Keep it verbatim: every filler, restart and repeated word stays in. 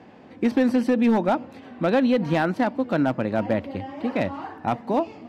इस पेंसिल से भी होगा, मगर ये ध्यान से आपको करना पड़ेगा बैठ के, ठीक है। आपको